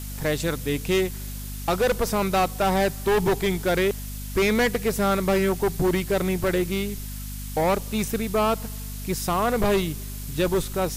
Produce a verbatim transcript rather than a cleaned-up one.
Thresher देखे, अगर पसंद आता है तो बुकिंग करे। पेमेंट किसान भाइयों को पूरी करनी पड़ेगी। और तीसरी बात, किसान भाई जब उसका